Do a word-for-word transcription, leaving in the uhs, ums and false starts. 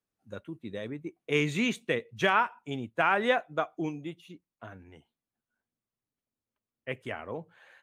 da tutti i debiti esiste già in Italia da undici anni. È chiaro?